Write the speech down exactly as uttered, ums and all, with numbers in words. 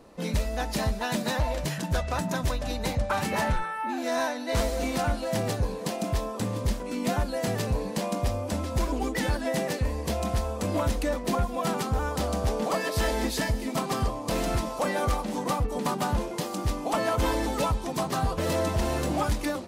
Chana naye tapata mwingine baadaye. Yale yale yale Mungu yale wake kwa mwa. Oya shake shake mama, oya rock rock mama, oya rock rock mama, wake